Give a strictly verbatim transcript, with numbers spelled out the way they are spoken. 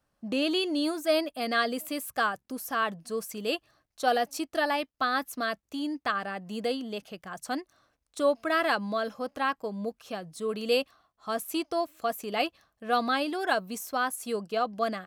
Daily news end एनालिसिसका Tushar जोशीले चलचित्रलाई पाँचमा तिन तारा दिँदै लेखेका छन्, चोपडा र मल्होत्राको मुख्य जोडीले हसीं तो फसींलाई रमाइलो र विश्वासयोग्य बनायो।